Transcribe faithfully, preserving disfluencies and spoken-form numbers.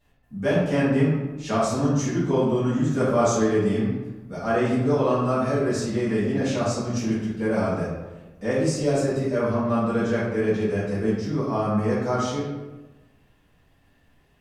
Ben kendim, şahsımın çürük olduğunu yüz defa söylediğim ve aleyhimde olanlar her vesileyle yine şahsımı çürüttükleri halde, ehli siyaseti evhamlandıracak derecede teveccüh-ü âmmeye karşı